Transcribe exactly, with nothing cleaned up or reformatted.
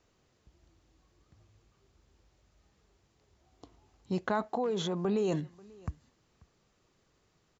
и какой же блин